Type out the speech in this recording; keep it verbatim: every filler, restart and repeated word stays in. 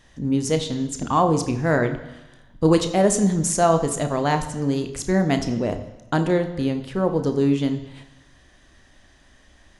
musicians can always be heard, but which Edison himself is everlastingly experimenting with, under the incurable delusion